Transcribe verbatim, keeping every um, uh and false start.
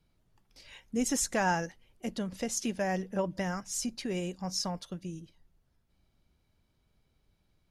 Les Escales est un festival urbain situé en centre-ville.